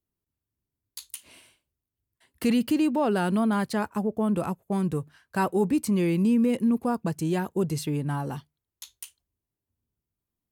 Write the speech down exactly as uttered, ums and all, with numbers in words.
Kirikiri bọọlụ anọ na-acha akwụkwọ ndụ akwụkwọ ndụ ka Obi tinyere n'ime nnukwu akpati ya o desere n'ala.